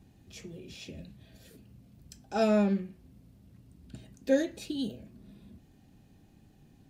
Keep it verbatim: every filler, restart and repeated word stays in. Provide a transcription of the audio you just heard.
situation. Um, thirteen.